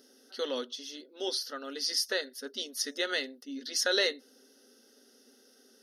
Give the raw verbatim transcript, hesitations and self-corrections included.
archeologici mostrano l'esistenza di insediamenti risalenti